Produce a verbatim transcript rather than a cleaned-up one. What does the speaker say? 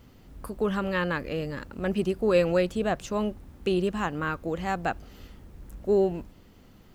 คือกูทำงานหนักเองอะมันผิดที่กูเองเว้ยที่แบบช่วงปีที่ผ่านมากูแทบแบบกู